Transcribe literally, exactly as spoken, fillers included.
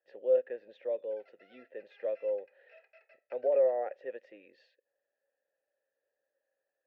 to workers in struggle, to the youth in struggle, and what are our activities